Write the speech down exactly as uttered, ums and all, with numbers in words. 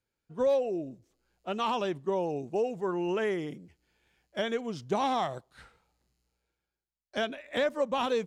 grove, an olive grove overlaying, and it was dark. And everybody